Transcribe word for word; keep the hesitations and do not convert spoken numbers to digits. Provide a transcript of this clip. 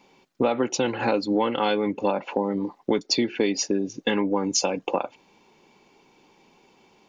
Laverton has one island platform with two faces and one side platform.